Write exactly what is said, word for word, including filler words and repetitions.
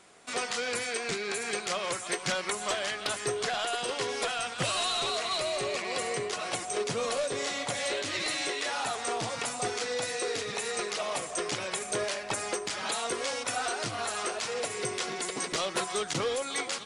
लौट कर मैं न जाऊंगा झोली में लिया मोहम्मद लौट कर मैं न जाऊंगा दर्द झोली